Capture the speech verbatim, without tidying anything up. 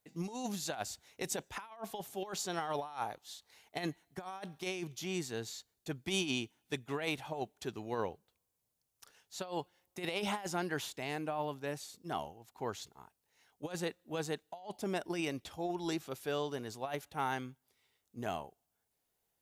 It moves us. It's a powerful force in our lives. And God gave Jesus to be the great hope to the world. So did Ahaz understand all of this? No, of course not. Was it, was it ultimately and totally fulfilled in his lifetime? No.